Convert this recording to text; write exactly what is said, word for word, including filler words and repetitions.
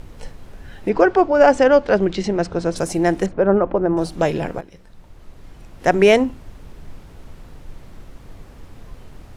Mi cuerpo puede hacer otras muchísimas cosas fascinantes, pero no podemos bailar ballet. También